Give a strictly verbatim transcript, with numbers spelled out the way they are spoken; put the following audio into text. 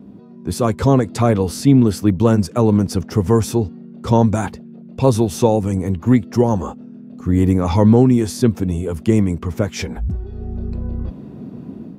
This iconic title seamlessly blends elements of traversal, combat, puzzle solving, and Greek drama, creating a harmonious symphony of gaming perfection.